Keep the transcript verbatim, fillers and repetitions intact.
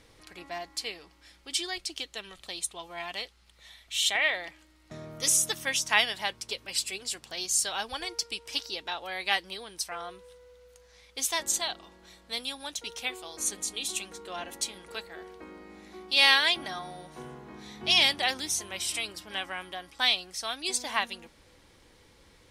pretty bad too. Would you like to get them replaced while we're at it? Sure. This is the first time I've had to get my strings replaced, so I wanted to be picky about where I got new ones from. Is that so? Then you'll want to be careful, since new strings go out of tune quicker. Yeah, I know. And I loosen my strings whenever I'm done playing, so I'm used to having to